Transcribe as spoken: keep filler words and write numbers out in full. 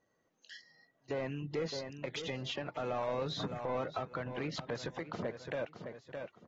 Then this extension allows for a country-specific factor.